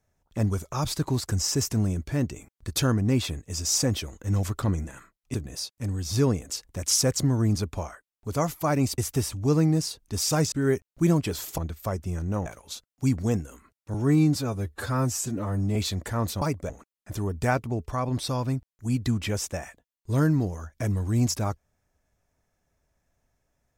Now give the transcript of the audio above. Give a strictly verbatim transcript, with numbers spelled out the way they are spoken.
And with obstacles consistently impending, determination is essential in overcoming them. And resilience that sets Marines apart. With our fighting, it's this willingness, decisive spirit. We don't just fund to fight the unknown battles. We win them. Marines are the constant our nation counts on. Fight back, and through adaptable problem solving, we do just that. Learn more at marines dot com.